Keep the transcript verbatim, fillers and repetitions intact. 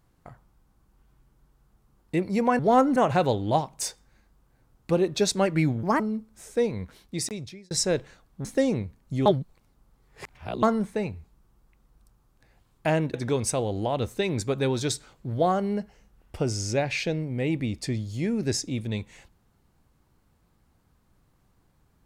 It, you might one not have a lot, but it just might be one thing. You see, Jesus said, one thing, you one thing. And to go and sell a lot of things, but there was just one possession maybe to you this evening